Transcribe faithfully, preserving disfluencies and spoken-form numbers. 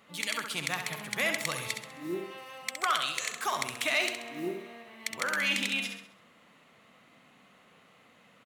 You never came back after band played. Ronnie, call me, okay? Worried.